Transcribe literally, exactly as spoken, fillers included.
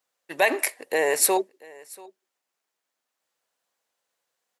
البنك سو